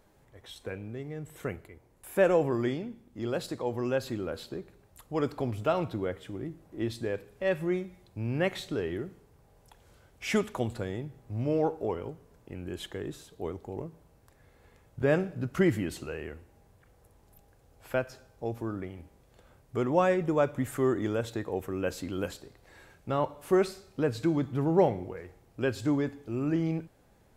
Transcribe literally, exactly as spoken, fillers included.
Extending and shrinking. Fat over lean, elastic over less elastic. What it comes down to actually is that every next layer should contain more oil, in this case oil color, than the previous layer. Fat over lean. But why do I prefer elastic over less elastic? Now first let's do it the wrong way. Let's do it lean.